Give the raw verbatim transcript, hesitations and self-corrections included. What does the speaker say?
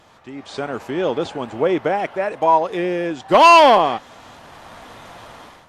Deep center field. This one's way back. That ball is gone.